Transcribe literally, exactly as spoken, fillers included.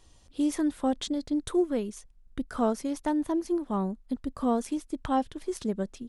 He is unfortunate in two ways, because he has done something wrong and because he is deprived of his liberty.